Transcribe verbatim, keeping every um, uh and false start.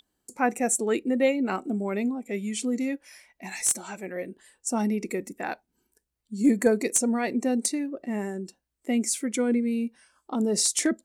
podcast late in the day, not in the morning like I usually do, and I still haven't written, so I need to go do that. You go get some writing done too, and thanks for joining me on this trip